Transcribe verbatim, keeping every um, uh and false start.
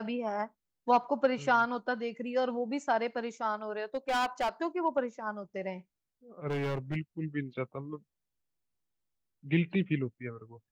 भी है वो आपको परेशान होता देख रही है और वो भी सारे परेशान हो रहे हो, तो क्या आप चाहते हो कि वो परेशान होते रहें? अरे यार बिल्कुल भी नहीं चाहता, मतलब गिल्टी फील होती है मेरे को।